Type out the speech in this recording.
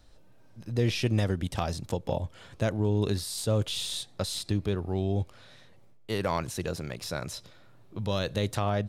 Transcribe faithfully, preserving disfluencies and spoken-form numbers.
there should never be ties in football. That rule is such a stupid rule. It honestly doesn't make sense. But they tied